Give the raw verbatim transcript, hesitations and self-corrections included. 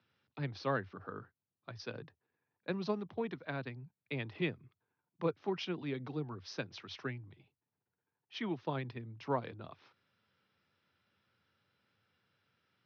"I'm sorry for her," I said, and was on the point of adding, "and him," but fortunately a glimmer of sense restrained me. She will find him dry enough.